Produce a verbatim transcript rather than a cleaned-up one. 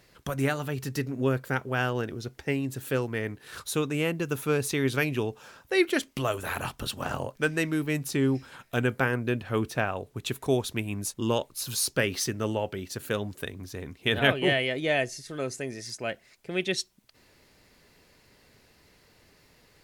but the elevator didn't work that well and it was a pain to film in. So at the end of the first series of Angel, they just blow that up as well. Then they move into an abandoned hotel, which of course means lots of space in the lobby to film things in, you know? Oh, yeah, yeah, yeah. It's just one of those things. It's just like, can we just